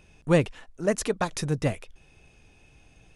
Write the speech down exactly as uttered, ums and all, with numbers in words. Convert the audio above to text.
Weg, let's get back to the deck.